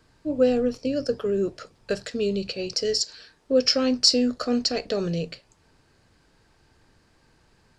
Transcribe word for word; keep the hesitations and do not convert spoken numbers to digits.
aware of the other group of communicators who are trying to contact Dominic.